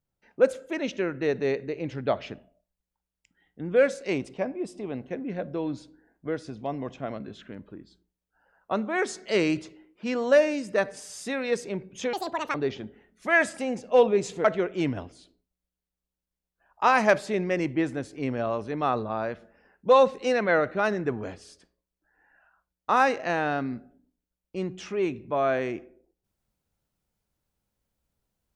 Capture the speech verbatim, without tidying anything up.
Let's finish the, the, the, the introduction. In verse eight, can we, Stephen, can we have those verses one more time on the screen, please? On verse eight, he lays that serious, serious important foundation. First things always first, your emails. I have seen many business emails in my life, both in America and in the West. I am intrigued by